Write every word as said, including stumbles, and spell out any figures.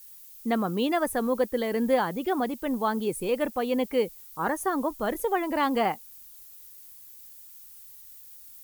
நம்ம மீனவ சமூகத்துல இருந்து அதிக மதிப்பெண் வாங்கிய சேகர் பையனுக்கு அரசாங்கம் பரிசு வழங்குறாங்க.